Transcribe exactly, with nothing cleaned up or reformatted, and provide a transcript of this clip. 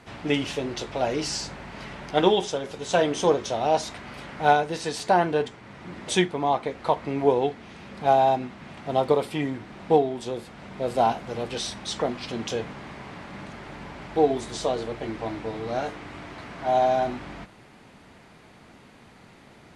leaf into place. And also for the same sort of task, uh, this is standard supermarket cotton wool, um, and I've got a few balls of, of that that I've just scrunched into balls the size of a ping pong ball there. Um,